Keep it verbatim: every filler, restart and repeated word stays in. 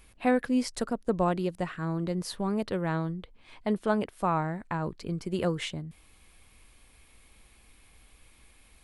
Heracles took up the body of the hound and swung it around and flung it far out into the ocean.